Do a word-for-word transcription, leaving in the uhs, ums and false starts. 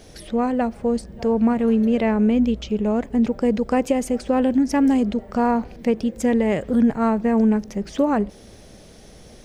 sexual a fost o mare uimire a medicilor, pentru că educația sexuală nu înseamnă a educa fetițele în a avea un act sexual.